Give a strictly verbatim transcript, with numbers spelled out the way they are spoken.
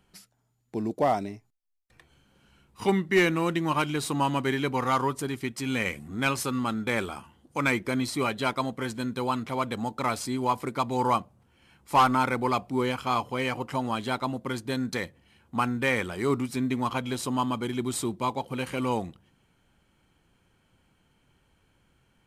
Polokwane. Gompieno dingwaga di le some a mabedi le boraro tse di fetileng Nelson Mandela o na ikanisiwa jaaka mopresidente wa ntlha wa demokrasi wa Aforika Borwa. Fa na rebola puo ya gagwe ya go tlhongwa jaaka mopresidente, Mandela yo dutseng dingwaga di le some a mabedi le bosupa kwa kgolegelong